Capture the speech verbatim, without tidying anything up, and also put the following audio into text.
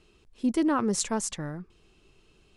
He did not mistrust her.